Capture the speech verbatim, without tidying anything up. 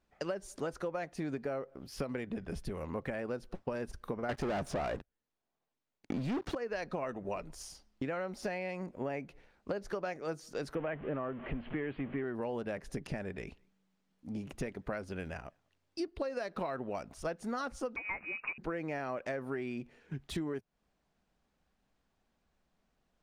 let's let's go back to the go- somebody did this to him. Okay, let's let's go back to that side. You play that card once. You know what I'm saying? Like, let's go back. Let's let's go back in our conspiracy theory Rolodex to Kennedy. You take a president out. You play that card once. That's not something you bring out every two or